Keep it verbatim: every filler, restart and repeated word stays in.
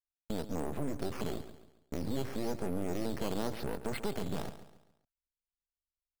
Нет, ну, вы пошли. Если это не реинкарнация, то что тогда?